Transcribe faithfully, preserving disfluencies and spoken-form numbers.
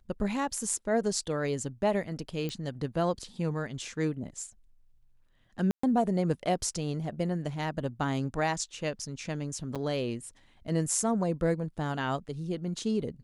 but perhaps the spur of the story is a better indication of developed humor and shrewdness. A man by the name of Epstein had been in the habit of buying brass chips and trimmings from the lathes, and in some way Bergman found out that he had been cheated.